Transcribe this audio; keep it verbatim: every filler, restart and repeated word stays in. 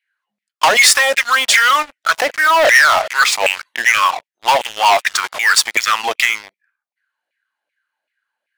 Are you staying at the Green Troon? I think we are, yeah. First of all, you're gonna love the walk to the course because I'm looking